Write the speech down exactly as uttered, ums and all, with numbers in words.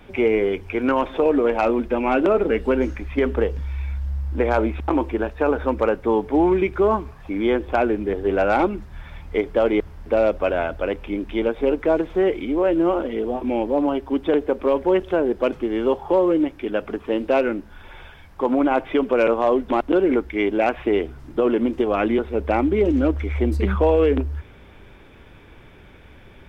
que, que no solo es adulto mayor. Recuerden que siempre les avisamos que las charlas son para todo público, si bien salen desde la D A M, está orientada para, para quien quiera acercarse, y bueno, eh, vamos, vamos a escuchar esta propuesta de parte de dos jóvenes que la presentaron como una acción para los adultos mayores, lo que la hace doblemente valiosa también, ¿no? Que gente sí. joven